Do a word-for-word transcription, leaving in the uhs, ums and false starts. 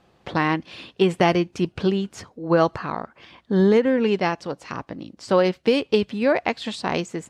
plan is that it depletes willpower. Literally, that's what's happening. So if it, if your exercise is